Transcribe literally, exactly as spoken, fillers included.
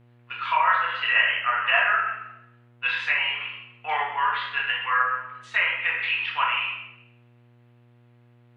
The cars of today are better, the same, or worse than they were, say, fifteen, twenty